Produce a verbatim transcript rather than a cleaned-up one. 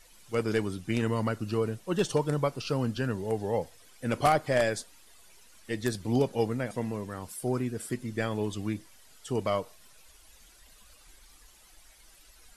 whether they was being around Michael Jordan or just talking about the show in general overall. And the podcast, it just blew up overnight from around forty to fifty downloads a week to about